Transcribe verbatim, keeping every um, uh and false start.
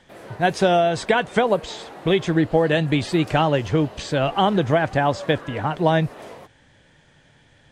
That's uh, Scott Phillips, Bleacher Report, N B C College Hoops, uh, on the Draft House fifty hotline.